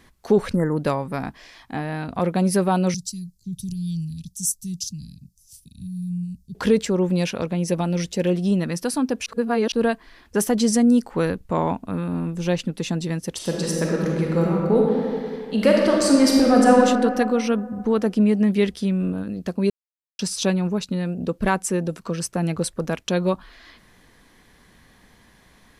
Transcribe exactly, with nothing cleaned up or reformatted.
kuchnie ludowe, organizowano życie kulturalne, artystyczne, w ukryciu również organizowano życie religijne, więc to są te przykrywaje, które w zasadzie zanikły po wrześniu tysiąc dziewięćset czterdziestego drugiego roku. I getto w sumie sprowadzało się do tego, że było takim jednym wielkim, taką jedną przestrzenią właśnie do pracy, do wykorzystania gospodarczego.